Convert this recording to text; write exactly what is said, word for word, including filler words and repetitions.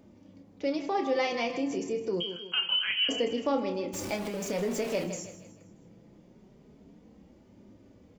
twenty-fourth July nineteen sixty-two, thirty-four minutes and twenty-seven seconds.